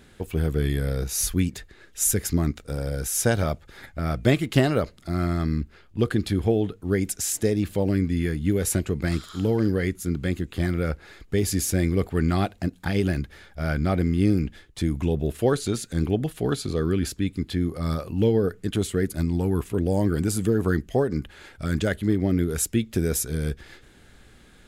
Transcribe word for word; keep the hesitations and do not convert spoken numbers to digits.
Hopefully have a uh, sweet six-month uh, setup. Uh, Bank of Canada um, looking to hold rates steady following the uh, U S Central Bank lowering rates, and the Bank of Canada basically saying, look, we're not an island, uh, not immune to global forces, and global forces are really speaking to uh, lower interest rates and lower for longer. And this is very, very important. Uh, and Jack, you may want to uh, speak to this. Uh,